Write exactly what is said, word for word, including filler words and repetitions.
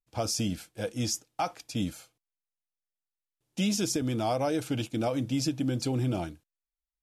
passiv, er ist aktiv. Diese Seminarreihe führt dich genau in diese Dimension hinein.